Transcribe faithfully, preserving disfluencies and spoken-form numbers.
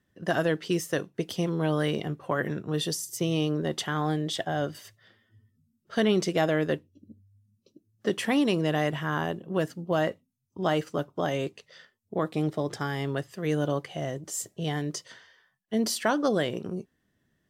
the other piece that became really important was just seeing the challenge of putting together the the training that I had had with what life looked like working full time with three little kids and and struggling.